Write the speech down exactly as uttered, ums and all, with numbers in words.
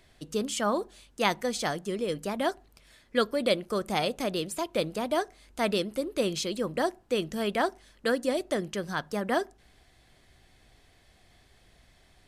chính số và cơ sở dữ liệu giá đất. Luật quy định cụ thể thời điểm xác định giá đất, thời điểm tính tiền sử dụng đất, tiền thuê đất đối với từng trường hợp giao đất.